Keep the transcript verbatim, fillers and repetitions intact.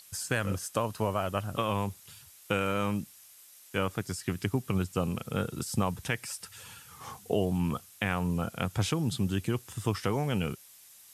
sämsta av två världar här. Ja. Uh, jag har faktiskt skrivit ihop en liten uh, snabb text om en, en person som dyker upp för första gången nu